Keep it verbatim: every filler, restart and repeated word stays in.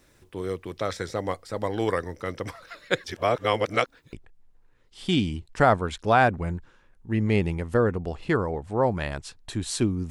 Tuo joutuu taas sen sama, saman luurangon kantamaan. He, Travers Gladwin, remaining a veritable hero of romance to soothe